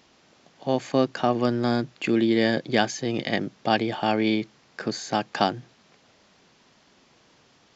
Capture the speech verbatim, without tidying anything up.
Orfeur Cavenagh Juliana Yasin and Bilahari Kausikan